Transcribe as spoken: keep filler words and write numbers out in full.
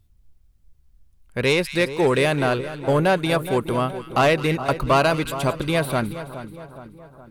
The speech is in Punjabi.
ਰੇਸ ਦੇ ਘੋੜਿਆਂ ਨਾਲ ਉਨ੍ਹਾਂ ਦੀਆਂ ਫੋਟੋਆਂ ਆਏ ਦਿਨ ਅਖ਼ਬਾਰਾਂ ਵਿੱਚ ਛਪਦੀਆਂ ਸਨ.